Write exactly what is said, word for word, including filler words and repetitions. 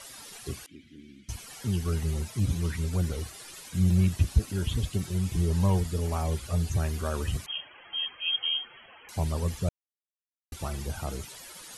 any version of any version of Windows, you need to put your system into a mode that allows unsigned drivers. On my website, find how to